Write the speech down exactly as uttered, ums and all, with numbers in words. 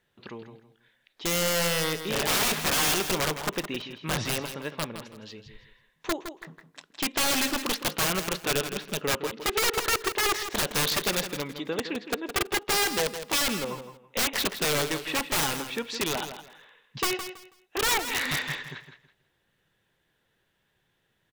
Και άλλο τρομερό που έχω πετύχει, μαζί ήμασταν, δεν θυμάμαι να είμαστε μαζί, που κοιτάω λίγο προς τα πάνω, προς το ρεύμα, προς την Ακρόπολη και βλέπω κάτι πάλι στρατός, ήταν αστυνομικοί, ήταν έξω, ήταν πάνω, πάνω, έξω από το ρόδιο, πιο πάνω, πιο ψηλά. Και ρε!